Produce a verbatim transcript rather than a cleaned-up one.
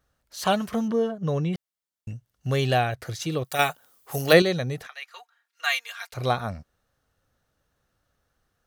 सानफ्रोमबो न'नि सोरगिदिं मैला थोरसि-लथा हुंलायलायनानै थानायखौ नायनो हाथारला आं।